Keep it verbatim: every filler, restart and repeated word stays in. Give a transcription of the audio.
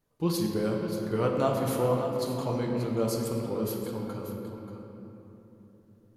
Bussibär gehört nach wie vor zum Comic-Universum von Rolf Krumke.